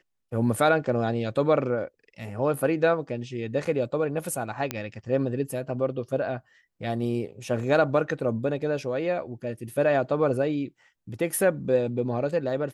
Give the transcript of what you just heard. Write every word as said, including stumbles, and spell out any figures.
هم فعلا كانوا يعني يعتبر، يعني هو الفريق ده ما كانش داخل يعتبر ينافس على حاجه. يعني كانت ريال مدريد ساعتها برضو فرقه يعني شغاله ببركه ربنا كده شويه، وكانت الفرقه يعتبر زي بتكسب ب- بمهارات اللعيبه